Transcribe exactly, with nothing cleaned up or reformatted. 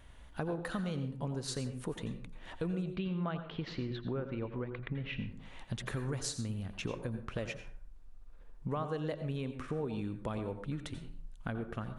I will come in on the same footing, only deem my kisses worthy of recognition, and caress me at your own pleasure. Rather let me implore you by your beauty, I replied.